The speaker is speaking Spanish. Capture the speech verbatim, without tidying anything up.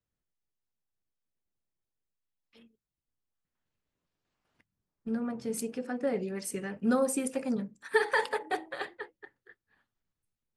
No manches, sí, qué falta de diversidad. No, sí, está cañón.